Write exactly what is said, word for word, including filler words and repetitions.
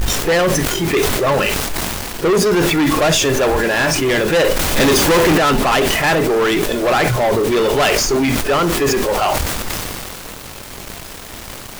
fail to keep it going? Those are the three questions that we're going to ask you here in a bit, and it's broken down by category in what I call the Wheel of Life. So we've done physical health.